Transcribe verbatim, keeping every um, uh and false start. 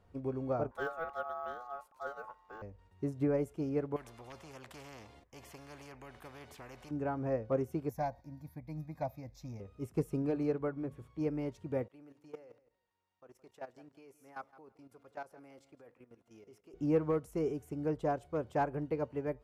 नहीं बोलूँगा। इस डिवाइस के ईयरबड्स बहुत ही हल्के हैं। एक सिंगल ईयरबड का वेट साढ़े तीन ग्राम है और इसी के साथ इनकी फिटिंग भी काफी अच्छी है। इसके सिंगल ईयरबड में पचास एम ए एच की बैटरी मिलती है और इसके चार्जिंग केस में आपको तीन सौ पचास एम ए एच की बैटरी मिलती है। इसके ईयरबड से एक सिंगल चार्ज पर चार घंटे का प्लेबैक